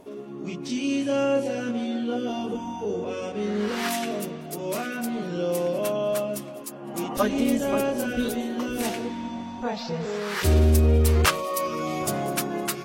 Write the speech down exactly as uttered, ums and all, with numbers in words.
With Jesus I'm in love, oh I'm in love, oh I'm in love. With Jesus I'm in love. Precious.